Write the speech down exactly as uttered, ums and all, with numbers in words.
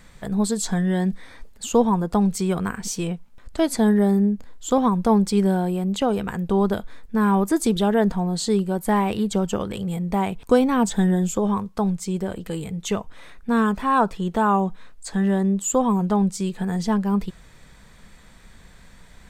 人或是成人说谎的动机有哪些。对成人说谎动机的研究也蛮多的，那我自己比较认同的是一个在一九九零年代归纳成人说谎动机的一个研究。那他有提到成人说谎的动机可能像刚提